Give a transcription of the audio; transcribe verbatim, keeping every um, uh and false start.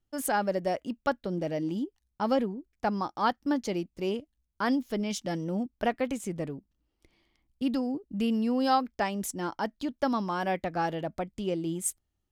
ಎರಡು ಸಾವಿರದ ಇಪ್ಪತ್ತೊಂದರಲ್ಲಿ, ಅವರು ತಮ್ಮ ಆತ್ಮಚರಿತ್ರೆ ಅನ್‌ಫಿನಿಶ್ಡ್ ಅನ್ನು ಪ್ರಕಟಿಸಿದರು, ಇದು ದಿ ನ್ಯೂಯಾರ್ಕ್ ಟೈಮ್ಸ್‌ನ ಅತ್ಯುತ್ತಮ ಮಾರಾಟಗಾರರ ಪಟ್ಟಿಯಲ್ಲಿ